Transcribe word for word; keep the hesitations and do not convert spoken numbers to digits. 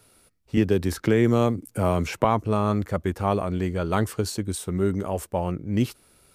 Hier der Disclaimer, äh, Sparplan, Kapitalanleger, langfristiges Vermögen aufbauen, nicht